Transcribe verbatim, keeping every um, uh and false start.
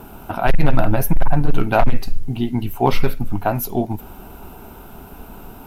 nach eigenem Ermessen gehandelt und damit gegen die Vorschriften von ganz oben.